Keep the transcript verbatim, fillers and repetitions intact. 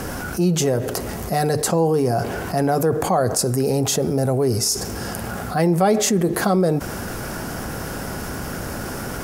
Egypt, Anatolia, and other parts of the ancient Middle East. I invite you to come and